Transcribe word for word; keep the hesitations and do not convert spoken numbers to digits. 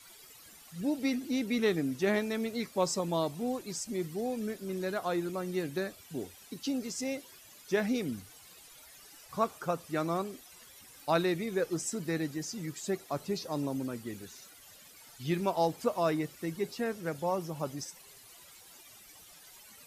Bu bilgiyi bilelim. Cehennemin ilk basamağı bu, ismi bu, müminlere ayrılan yer de bu. İkincisi cehim. Kat kat yanan, alevi ve ısı derecesi yüksek ateş anlamına gelir. yirmi altı ayette geçer ve bazı hadis